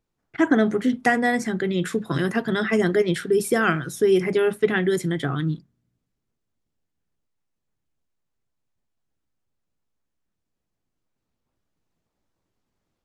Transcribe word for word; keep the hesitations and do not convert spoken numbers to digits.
他可能不是单单的想跟你处朋友，他可能还想跟你处对象，所以他就是非常热情的找你。